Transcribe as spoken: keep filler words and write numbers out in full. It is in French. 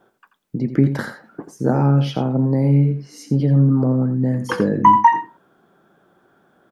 Des pitres acharnés cirent mon linceul.